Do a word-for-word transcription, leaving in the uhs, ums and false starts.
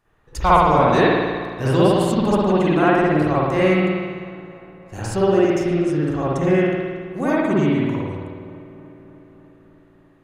top one. There's also SuperSport United in Gauteng. There are so many teams in Gauteng. Where could you be going?